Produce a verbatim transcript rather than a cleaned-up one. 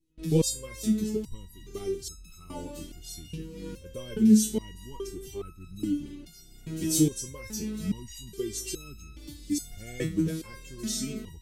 Automatic is the perfect balance of power and precision. A diver-inspired watch with hybrid movement. Its automatic, motion-based charging is paired with the accuracy of a